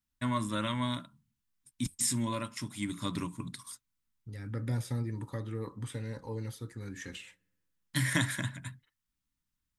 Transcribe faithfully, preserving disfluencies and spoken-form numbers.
Yapamazlar ama isim olarak çok iyi bir kadro kurduk. Yani ben, ben sana diyeyim bu kadro bu sene oynasa küme düşer.